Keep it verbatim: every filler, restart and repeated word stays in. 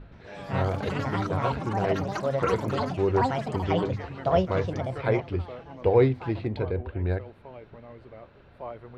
Äh, es ist im Nachhinein veröffentlicht wurde, in dem es meistens zeitlich deutlich hinter der Primär